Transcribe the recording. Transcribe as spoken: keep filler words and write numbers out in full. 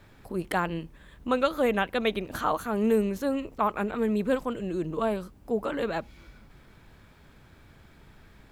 คุยกันมันก็เคยนัดกันไปกินข้าวครั้งนึงซึ่งตอนนั้นมันมีเพื่อนคนอื่นๆด้วยกูก็เลยแบบ